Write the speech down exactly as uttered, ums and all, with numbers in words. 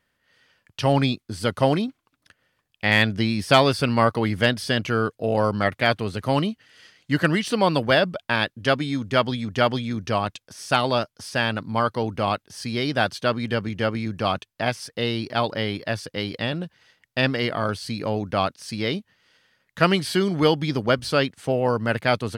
Tony Zacconi. And the Salas and Marco Event Center, or Mercato Zacconi. You can reach them on the web at w w w dot sala san marco dot c a. That's w w w dot salasan marco dot c a. Coming soon will be the website for Mercato